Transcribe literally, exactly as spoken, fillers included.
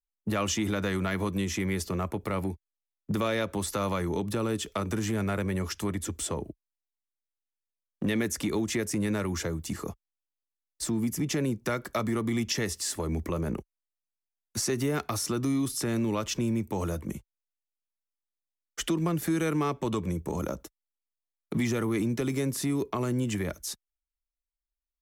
Ďalší hľadajú najvhodnejšie miesto na popravu, dvaja postávajú obďaleč a držia na remeňoch štvoricu psov. Nemeckí ovčiaci nenarúšajú ticho. Sú vycvičení tak, aby robili česť svojmu plemenu. Sedia a sledujú scénu lačnými pohľadmi. Šturmbannführer má podobný pohľad. Vyžaruje inteligenciu, ale nič viac.